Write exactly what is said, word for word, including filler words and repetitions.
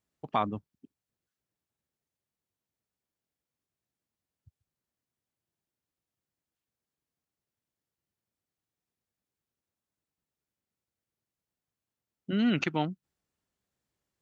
Ocupado. Hum, que bom.